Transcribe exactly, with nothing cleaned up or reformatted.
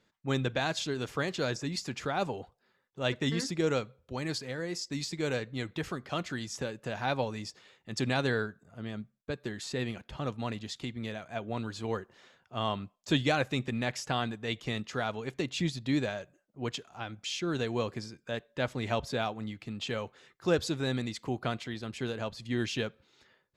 when The Bachelor, the franchise, they used to travel. Like they mm-hmm. used to go to Buenos Aires. They used to go to, you know, different countries to, to have all these. And so now they're, I mean, I bet they're saving a ton of money just keeping it at, at one resort. Um, so you got to think the next time that they can travel, if they choose to do that, which I'm sure they will, because that definitely helps out when you can show clips of them in these cool countries. I'm sure that helps viewership.